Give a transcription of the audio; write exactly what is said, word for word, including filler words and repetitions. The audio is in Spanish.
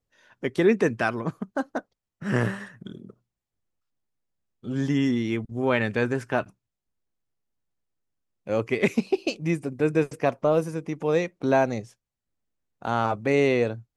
Quiero intentarlo. Li- Bueno, entonces descarto. Ok, listo, entonces descartados ese tipo de planes. A ver.